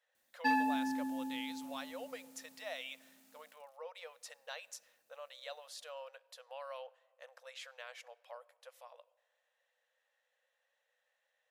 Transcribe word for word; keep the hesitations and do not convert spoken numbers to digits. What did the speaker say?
Over the last couple of days, Wyoming today, going to a rodeo tonight, then on to Yellowstone tomorrow, and Glacier National Park to follow.